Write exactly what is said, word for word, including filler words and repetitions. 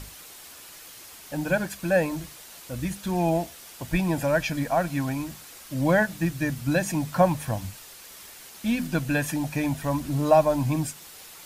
And the Rebbe explained that these two opinions are actually arguing where did the blessing come from. If the blessing came from Lavan himself,